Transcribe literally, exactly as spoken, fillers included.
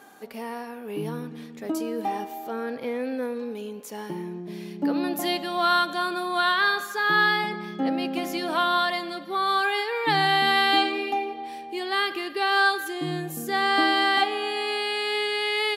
Carry on, try to have fun in the meantime. Come and take a walk on the wild side. Let me kiss you hard in the pouring rain. You like your girls inside.